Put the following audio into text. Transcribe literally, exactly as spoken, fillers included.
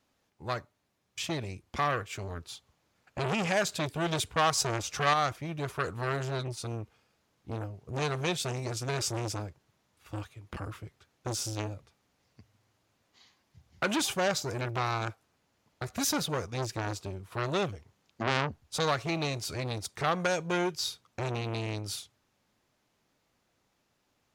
like shitty pirate shorts. And he has to, through this process, try a few different versions, and, you know, then eventually he gets this and he's like, fucking perfect. This is it. I'm just fascinated by, like, this is what these guys do for a living. Mm-hmm. So, like, he needs, he needs combat boots, and he needs